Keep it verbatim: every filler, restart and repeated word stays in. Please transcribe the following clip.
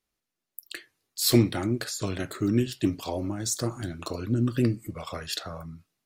Zum Dank soll der König dem Braumeister einen goldenen Ring überreicht haben.